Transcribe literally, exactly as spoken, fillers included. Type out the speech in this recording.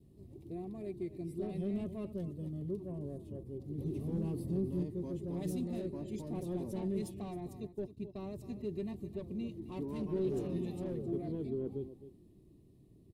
Դրա համար եկեք կնդլայնենք։ Հենապատենք դնելու բան վարչապետ, մի քիչ խորացնենք, այսինքն ճիշտ հասկացան, այս տարածքը կողքի տարածքը կգնա կգտնի արդեն գոյություն ունեցող։